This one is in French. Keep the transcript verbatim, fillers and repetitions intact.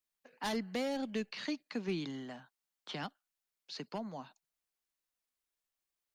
Albert de Criqueville. Tiens, c'est pour moi.